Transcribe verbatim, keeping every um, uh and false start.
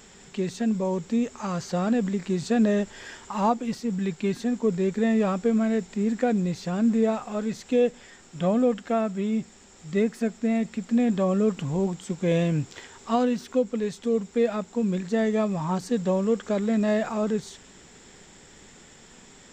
Application बहुत ही आसान application है। आप इस एप्लीकेशन को देख रहे हैं, यहाँ पे मैंने तीर का निशान दिया और इसके डाउनलोड का भी देख सकते हैं कितने डाउनलोड हो चुके हैं। और इसको प्ले स्टोर पे आपको मिल जाएगा, वहाँ से डाउनलोड कर लेना है। और इस